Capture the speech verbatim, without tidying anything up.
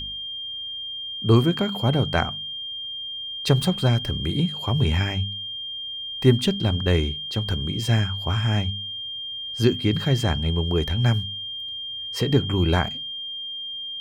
Đối với các khóa đào tạo chăm sóc da thẩm mỹ khóa mười hai, tiêm chất làm đầy trong thẩm mỹ da khóa hai, dự kiến khai giảng ngày mười tháng năm, sẽ được lùi lại